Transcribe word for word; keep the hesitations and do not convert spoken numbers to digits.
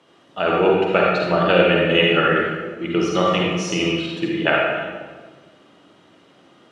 I walked back to my home in a hurry, because nothing seemed to be happening.